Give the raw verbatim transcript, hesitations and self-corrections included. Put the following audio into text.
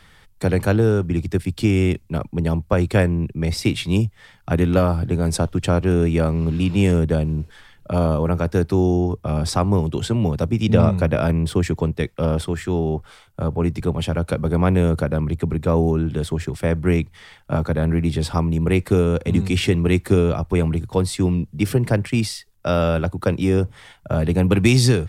kadang-kadang bila kita fikir nak menyampaikan message ni adalah dengan satu cara yang linear dan uh, orang kata tu uh, sama untuk semua, tapi tidak hmm. keadaan social contact, uh, social uh, politika masyarakat, bagaimana keadaan mereka bergaul, the social fabric, uh, keadaan religious harmony mereka, education hmm. mereka, apa yang mereka consume. Different countries Uh, lakukan ia uh, dengan berbeza.